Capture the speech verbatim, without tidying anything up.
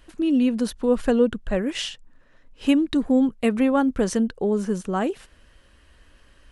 Let me leave this poor fellow to perish, him to whom everyone present owes his life?